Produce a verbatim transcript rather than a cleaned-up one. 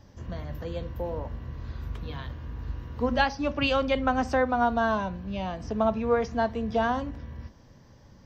At ayan po. Yan. Good as nyo pre-owned yan mga sir, mga ma'am. Yan. Sa mga viewers natin dyan,